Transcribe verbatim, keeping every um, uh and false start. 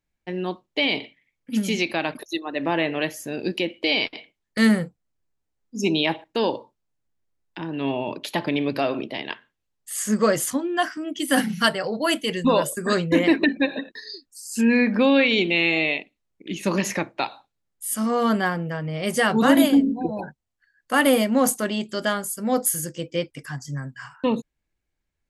に乗って、しちじからくじまでバレエのレッスン受けて、うん。くじにやっと、あの、帰宅に向かうみたいな。すごい。そんな分刻みまで覚えてるのがすそう。ごいね。すごいね、忙しかった。そうなんだね。え、じゃあバレエ踊りも、も、バレエもストリートダンスも続けてって感じなんだ。